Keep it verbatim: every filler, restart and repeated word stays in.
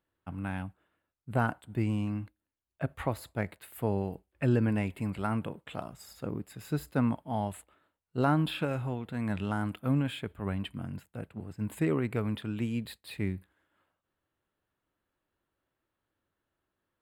now, that being a prospect for eliminating the landlord class. So it's a system of land shareholding and land ownership arrangements that was in theory going to lead to